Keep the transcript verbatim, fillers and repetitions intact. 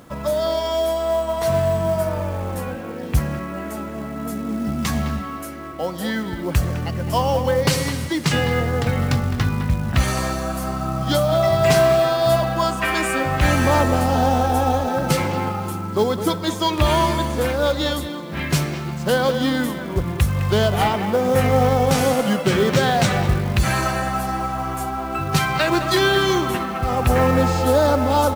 On you, I can always depend. You're what's missing in my life. Though it took me so long to tell you, tell you that I love you, baby. And with you, I wanna share my